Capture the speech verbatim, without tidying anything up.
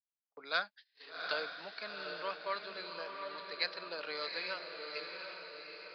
كلها. طيب ممكن نروح برضه لل للمنتجات الرياضية ال